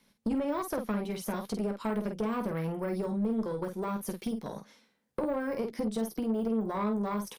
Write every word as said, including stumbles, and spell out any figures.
You may also find yourself to be a part of a gathering where you'll mingle with lots of people, or it could just be meeting long-lost